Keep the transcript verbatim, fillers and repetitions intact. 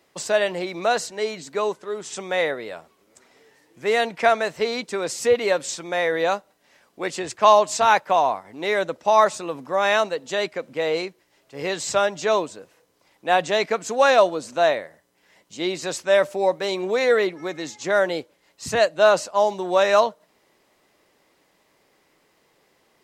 said, and he must needs go through Samaria. Then cometh he to a city of Samaria, which is called Sychar, near the parcel of ground that Jacob gave to his son Joseph. Now Jacob's well was there. Jesus, therefore, being wearied with his journey, sat thus on the well.